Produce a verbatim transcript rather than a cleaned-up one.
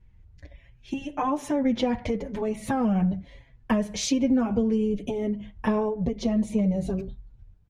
He also rejected Vuitton, as she did not believe in Albigensianism.